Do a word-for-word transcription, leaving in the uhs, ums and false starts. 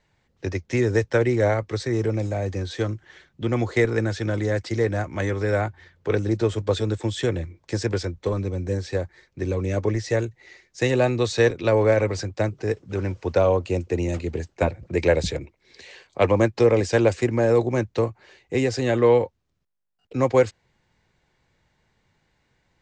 Detectives de esta brigada procedieron en la detención de una mujer de nacionalidad chilena mayor de edad por el delito de usurpación de funciones, quien se presentó en dependencia de la unidad policial, señalando ser la abogada representante de un imputado a quien tenía que prestar declaración. Al momento de realizar la firma de documentos, ella señaló no poder